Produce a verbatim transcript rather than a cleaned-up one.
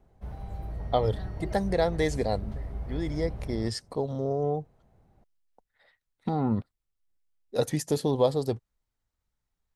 A ver, ¿qué tan grande es grande? Yo diría que es como... hmm, ¿has visto esos vasos de